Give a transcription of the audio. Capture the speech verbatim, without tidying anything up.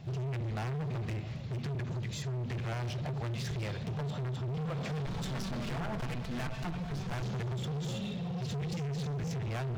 des méthodes de production d'élevage agro-industriel. Je pense que notre niveau actuel de consommation viande, avec l'impact que ça a sur les ressources qui sont utilisées sur des céréales,